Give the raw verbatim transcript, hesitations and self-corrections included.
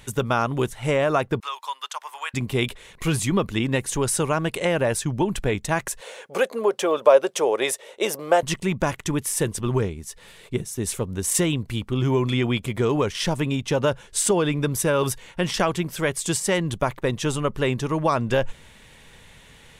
There's the man with hair like the bloke on the top of a wedding cake, presumably next to a ceramic heiress who won't pay tax. Britain, we're told by the Tories, is magically back to its sensible ways. Yes, this from the same people who only a week ago were shoving each other, soiling themselves, and shouting threats to send backbenchers on a plane to Rwanda.